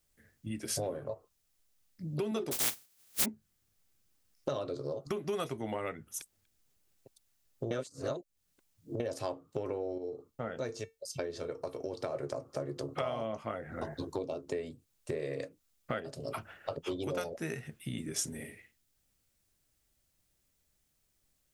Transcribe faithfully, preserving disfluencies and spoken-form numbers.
いいですね。はい、どんなとこ、んあ、どうぞ。ど、どんなとこ回られるんですか？札幌が一番最初で、はい、あと小樽だったりとか、函館行って、はい、あとああと函館いいですね。